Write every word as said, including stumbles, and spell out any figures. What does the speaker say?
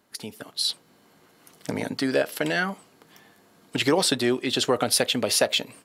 sixteenth notes. Let me undo that for now. What you could also do is just work on section by section.